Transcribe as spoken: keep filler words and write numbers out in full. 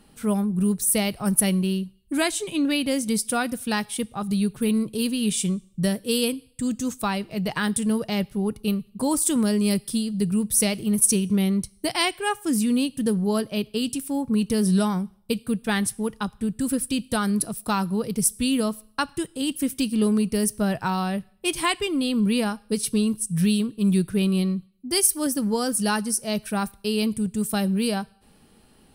From group said on Sunday. Russian invaders destroyed the flagship of the Ukrainian aviation, the A N two twenty-five, at the Antonov airport in Gostomel near Kyiv, the group said in a statement. The aircraft was unique to the world at eighty-four meters long. It could transport up to two hundred fifty tons of cargo at a speed of up to eight hundred fifty kilometers per hour. It had been named Ria, which means dream in Ukrainian. This was the world's largest aircraft, A N two twenty-five Ria,